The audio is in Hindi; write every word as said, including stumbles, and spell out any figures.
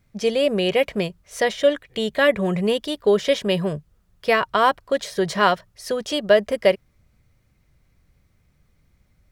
जिले मेरठ में सशुल्क टीका ढूँढने की कोशिश में हूँ। क्या आप कुछ सुझाव सूचीबद्ध कर